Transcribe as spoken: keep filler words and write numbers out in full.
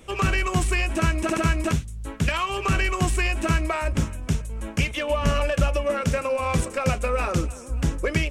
Nobody know Satan, nobody know Satan, man. If you want, let other work, then wants collaterals. We meet